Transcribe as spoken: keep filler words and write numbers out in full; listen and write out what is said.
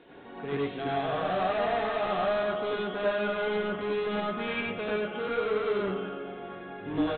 Krishna